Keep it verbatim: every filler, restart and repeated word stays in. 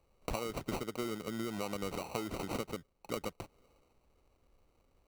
Power specifically an alien known as a host is such a like a